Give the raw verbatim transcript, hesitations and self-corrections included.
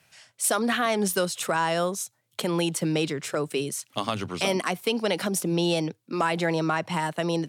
sometimes those trials can lead to major trophies. A hundred percent. And I think when it comes to me and my journey and my path, I mean,